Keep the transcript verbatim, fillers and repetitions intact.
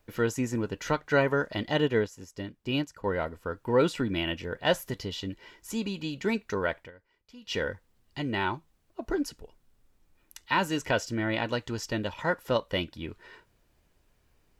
for a season with a truck driver, an editor assistant, dance choreographer, grocery manager, esthetician, C B D drink director, teacher, and now a principal. As is customary, I'd like to extend a heartfelt thank you